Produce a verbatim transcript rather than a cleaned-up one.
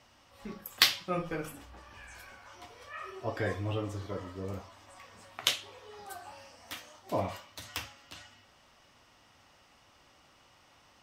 No teraz. Okej, okay, możemy coś robić, dobra. O.